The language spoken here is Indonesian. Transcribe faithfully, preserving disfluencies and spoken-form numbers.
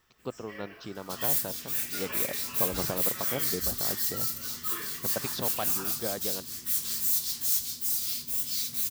keturunan Cina Makassar kan, jadi ya, kalau masalah berpakaian bebas aja, yang penting sopan juga, jangan